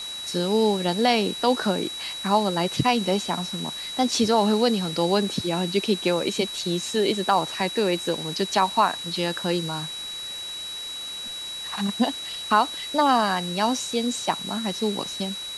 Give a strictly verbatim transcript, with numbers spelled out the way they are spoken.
植物、人类都可以。然后我来猜你在想什么，但其中我会问你很多问题，然后你就可以给我一些提示，一直到我猜对为止，我们就交换，你觉得可以吗？好，那你要先想吗？还是我先？